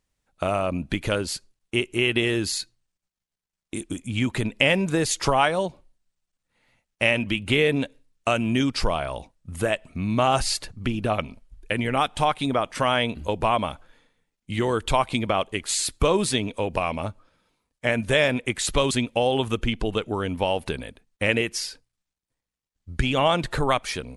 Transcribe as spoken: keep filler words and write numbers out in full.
um, because it, it is it, you can end this trial and begin a new trial that must be done. And you're not talking about trying Obama. You're talking about exposing Obama and then exposing all of the people that were involved in it. And it's beyond corruption.